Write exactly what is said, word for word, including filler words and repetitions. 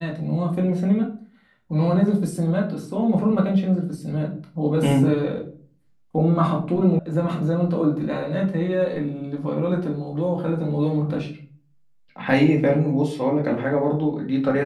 ان هو فيلم سينما، وان هو نزل في السينمات، بس هو المفروض ما كانش ينزل في السينمات، هو بس امم. آه، هم حطوا له زي ما زي ما انت قلت، الاعلانات هي اللي فيرلت الموضوع وخلت الموضوع منتشر. حقيقي فعلا. بص هقول لك على حاجه برضو، دي طريقه